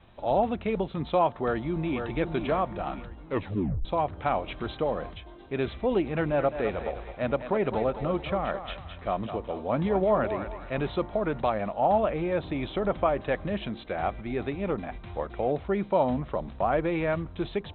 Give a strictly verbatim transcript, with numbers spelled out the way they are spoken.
All the cables and software you need to get the job done. Soft pouch for storage. It is fully internet updatable and upgradable at no charge. Comes with a one-year warranty and is supported by an all A S E certified technician staff via the internet or toll-free phone from five A M to six